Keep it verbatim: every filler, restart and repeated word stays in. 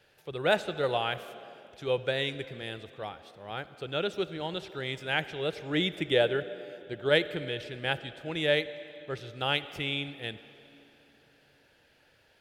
for the rest of their life to obeying the commands of Christ, all right? So notice with me on the screens, and actually let's read together the Great Commission, Matthew twenty-eight, verses nineteen and